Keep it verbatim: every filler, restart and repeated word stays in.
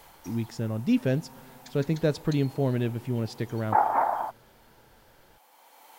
weeks in on defense. So I think that's pretty informative if you want to stick around.